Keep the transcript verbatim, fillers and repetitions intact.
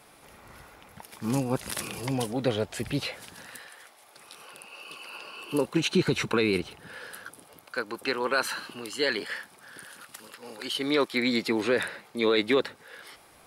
Ну вот, не могу даже отцепить. Но крючки хочу проверить. Как бы первый раз мы взяли их. Вот, если мелкий, видите, уже не войдет.